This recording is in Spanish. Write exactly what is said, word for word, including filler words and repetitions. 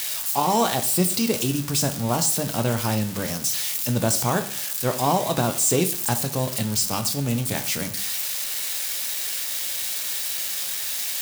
All at fifty to eighty percent less than other high-end brands. And the best part? They're all about safe, ethical, and responsible manufacturing.